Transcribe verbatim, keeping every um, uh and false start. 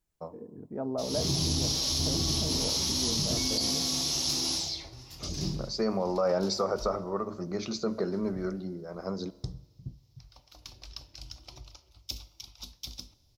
يلا اولاد سيم والله. يعني لسه واحد صاحبي برضه في الجيش لسه مكلمني بيقول لي انا هنزل